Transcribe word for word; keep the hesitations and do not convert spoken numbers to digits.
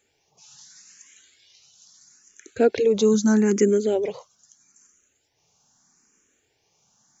как люди узнали о динозаврах